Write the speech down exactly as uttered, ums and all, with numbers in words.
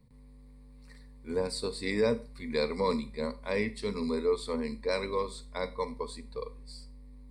La Sociedad Filarmónica ha hecho numerosos encargos a compositores.